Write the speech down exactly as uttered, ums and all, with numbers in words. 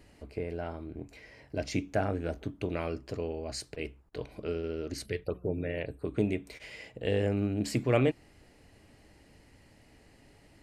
che la, la città aveva tutto un altro aspetto eh, rispetto a come... Quindi ehm, sicuramente